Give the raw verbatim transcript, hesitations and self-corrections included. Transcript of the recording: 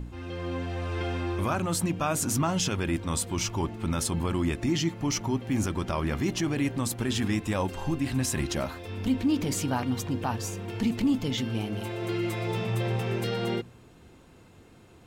Varnostni pas zmanjša verjetnost poškodb, nas obvaruje težjih poškodb in zagotavlja večjo verjetnost preživetja ob hudih nesrečah. Pripnite si varnostni pas, pripnite življenje.